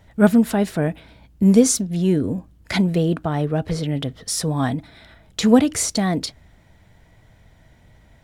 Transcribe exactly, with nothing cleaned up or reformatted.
Reverend Pfeiffer, this view conveyed by Representative Swan, to what extent